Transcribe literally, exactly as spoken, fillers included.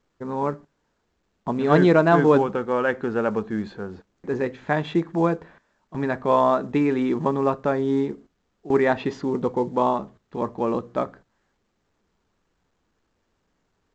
Ragnor, ami ők, annyira nem ők volt... voltak a legközelebb a tűzhöz. Ez egy fensík volt, aminek a déli vonulatai óriási szurdokokba torkollottak.